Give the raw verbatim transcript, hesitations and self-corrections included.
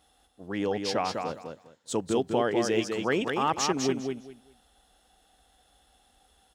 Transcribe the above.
real, real chocolate. chocolate. So Built Bar is a great, great option when, when